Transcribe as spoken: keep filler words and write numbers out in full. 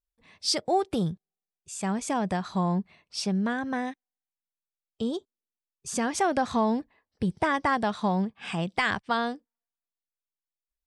是屋顶，小小的红是妈妈。咦，小小的红比大大的红还大方。